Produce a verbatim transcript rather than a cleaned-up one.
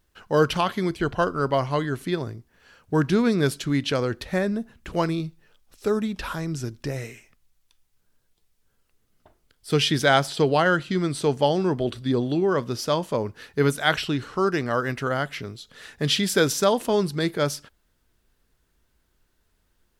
or talking with your partner about how you're feeling. We're doing this to each other ten, twenty, thirty times a day. So she's asked, so why are humans so vulnerable to the allure of the cell phone if it's actually hurting our interactions? And she says, cell phones make us